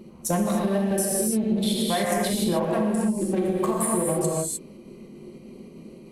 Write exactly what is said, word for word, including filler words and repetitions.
Sag mal, dass ich nicht weiß, ich lauter Musik über die Kopfhörer soll.